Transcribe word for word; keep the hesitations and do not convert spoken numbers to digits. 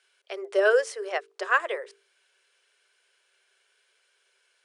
and those who have daughters